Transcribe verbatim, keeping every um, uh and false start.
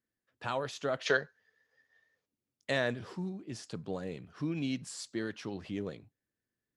power structure. And who is to blame? Who needs spiritual healing?